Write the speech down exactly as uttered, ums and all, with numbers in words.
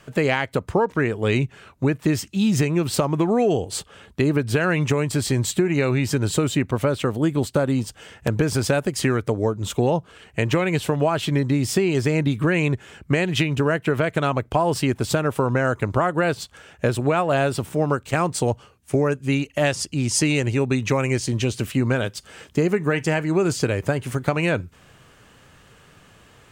that they act appropriately with this easing of some of the rules. David Zering joins us in studio. He's an associate professor of legal studies and business ethics here at the Wharton School. And joining us from Washington, D C is Andy Green, managing director of economic policy at the Center for American Progress, as well as a former counsel for the S E C, and he'll be joining us in just a few minutes. David, great to have you with us today. Thank you for coming in.